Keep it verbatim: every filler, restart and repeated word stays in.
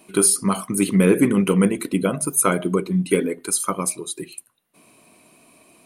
Das machten sich Melvin und Dominik die ganze Zeit über den Dialekt des Pfarrers lustig.